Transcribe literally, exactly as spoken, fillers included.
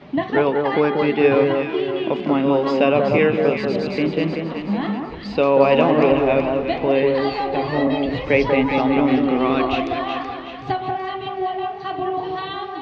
real quick video of my little setup here for this painting. So I don't really have a place at home to spray paint, so I'm doing in the garage.